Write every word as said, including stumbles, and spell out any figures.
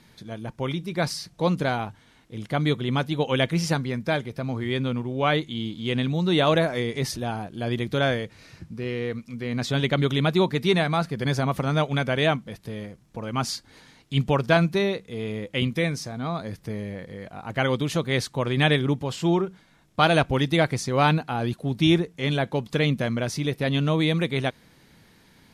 la, las políticas contra el cambio climático o la crisis ambiental que estamos viviendo en Uruguay y, y en el mundo, y ahora eh, es la, la directora de, de, de Nacional de Cambio Climático, que tiene además, que tenés además, Fernanda, una tarea este, por demás importante eh, e intensa, ¿no? Este, eh, a cargo tuyo, que es coordinar el Grupo Sur para las políticas que se van a discutir en la COP treinta en Brasil este año en noviembre, que es la